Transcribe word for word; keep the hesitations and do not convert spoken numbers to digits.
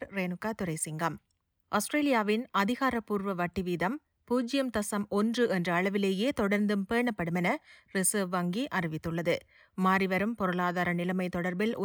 ரேணுகா துரைசிங்கம். ஆஸ்திரேலியாவின் அதிகாரப்பூர்வ வட்டி வீதம் பூஜ்ஜியம் தசம் ஒன்று என்ற அளவிலேயே தொடர்ந்தும் பேணப்படும் என ரிசர்வ் வங்கி அறிவித்துள்ளது. மாறிவரும் பொருளாதார நிலைமை தொடர்பில்